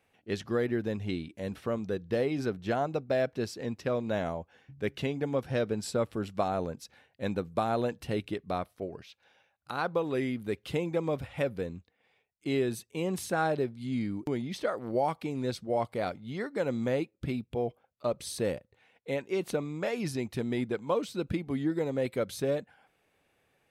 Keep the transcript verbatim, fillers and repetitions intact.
is greater than he. And from the days of John the Baptist until now, the kingdom of heaven suffers violence, and the violent take it by force. I believe the kingdom of heaven is inside of you. When you start walking this walk out, you're going to make people upset. And it's amazing to me that most of the people you're going to make upset